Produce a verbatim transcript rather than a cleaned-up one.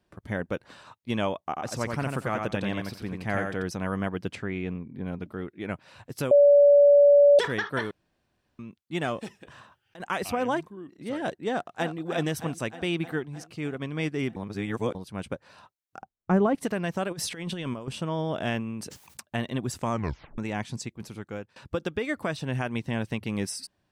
prepared. But, you know, uh, so, so I, I kind of forgot, forgot the, the dynamics, dynamics between the characters, character. and I remembered the tree and, you know, the Groot, you know. So, tree, Groot, you know. And I, so I, I like, Groot. yeah, Sorry. yeah. And uh, and this one's like baby Groot, and he's cute. I mean, maybe they your foot too much, but I liked it, and I thought it was strangely emotional, and and, and it was fun. The action sequences were good. But the bigger question it had me kind of thinking is,